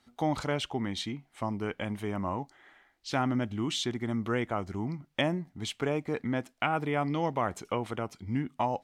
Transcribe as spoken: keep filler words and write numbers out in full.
congrescommissie van de N V M O. Samen met Loes zit ik in een breakout room en we spreken met Adriaan Noorbart over dat nu al